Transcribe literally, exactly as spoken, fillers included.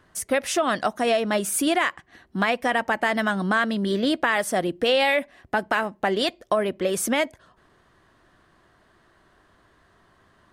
Description o kaya ay may sira, may karapatan namang mamimili para sa repair, pagpapalit o replacement